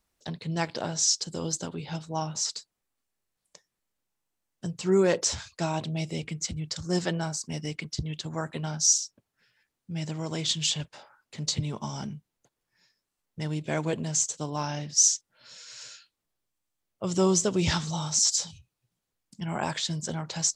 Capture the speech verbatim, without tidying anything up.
and connect us to those that we have lost. And through it, God, may they continue to live in us. May they continue to work in us. May the relationship continue on. May we bear witness to the lives of those that we have lost in our actions and our testimony.